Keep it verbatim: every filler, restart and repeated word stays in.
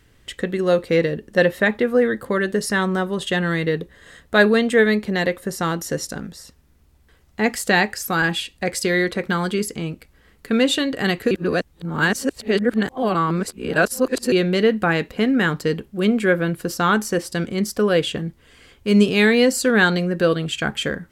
which could be located, that effectively recorded the sound levels generated by wind-driven kinetic facade systems. X T E C slash Exterior Technologies, Incorporated commissioned an acoustic to be emitted by a pin-mounted, wind-driven facade system installation in the areas surrounding the building structure.